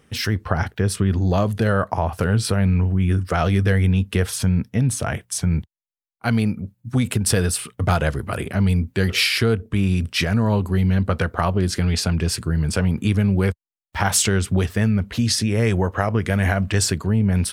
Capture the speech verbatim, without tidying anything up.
industry practice. We love their authors and we value their unique gifts and insights. And I mean, we can say this about everybody. I mean, there should be general agreement, but there probably is going to be some disagreements. I mean, even with pastors within the P C A, we're probably going to have disagreements